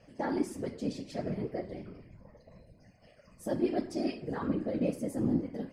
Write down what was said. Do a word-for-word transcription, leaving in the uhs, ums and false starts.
चालीस बच्चे शिक्षा ग्रहण कर रहे हैं। सभी बच्चे ग्रामीण परिवेश से संबंधित